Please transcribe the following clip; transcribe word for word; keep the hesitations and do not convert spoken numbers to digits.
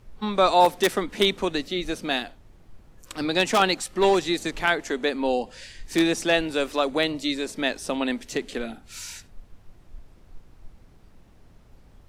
Number of different people that Jesus met. And we're going to try and explore Jesus' character a bit more through this lens of like when Jesus met someone in particular.